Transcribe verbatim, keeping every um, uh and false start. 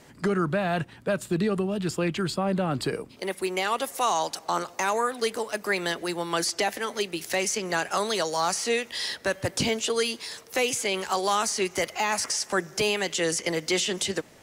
Good or bad, that's the deal the legislature signed on to. And if we now default on our legal agreement, we will most definitely be facing not only a lawsuit, but potentially facing a lawsuit that asks for damages in addition to the